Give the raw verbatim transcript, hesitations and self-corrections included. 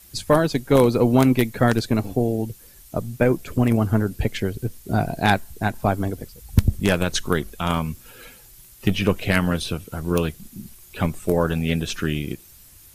as far as it goes, a one gig card is going to hold about twenty-one hundred pictures uh, at at five megapixels. Yeah, that's great. Um, digital cameras have, have really come forward in the industry.